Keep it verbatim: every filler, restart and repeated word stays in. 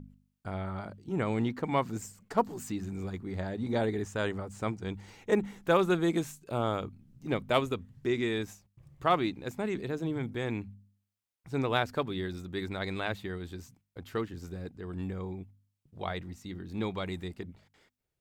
Uh, you know, when you come off a couple seasons like we had, you got to get excited about something. And that was the biggest, uh, you know, that was the biggest, probably, it's not even, it hasn't even been, it's in the last couple of years is the biggest knock. And last year was just atrocious, is that there were no wide receivers, nobody they could